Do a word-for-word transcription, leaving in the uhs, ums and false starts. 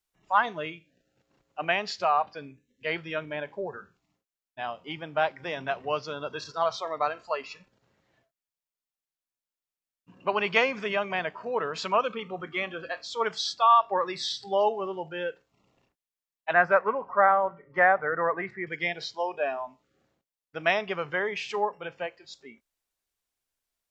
Finally, a man stopped and gave the young man a quarter. Now, even back then, that wasn't. This is not a sermon about inflation. But when he gave the young man a quarter, some other people began to sort of stop or at least slow a little bit. And as that little crowd gathered, or at least we began to slow down, the man gave a very short but effective speech.